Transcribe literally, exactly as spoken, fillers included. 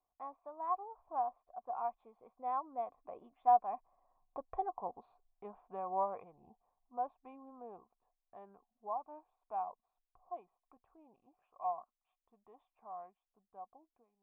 As the lateral thrust of the arches is now met by each other, the pinnacles, if there were any, must be removed, and water spouts placed between each arch to discharge the double draining